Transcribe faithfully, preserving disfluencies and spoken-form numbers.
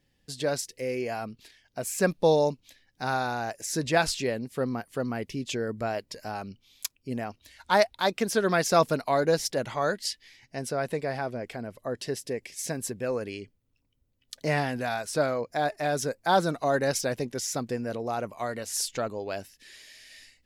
It's just a um, a simple uh, suggestion from my from my teacher, but um, you know, I I consider myself an artist at heart, and so I think I have a kind of artistic sensibility. And uh, so a, as a, as an artist, I think this is something that a lot of artists struggle with.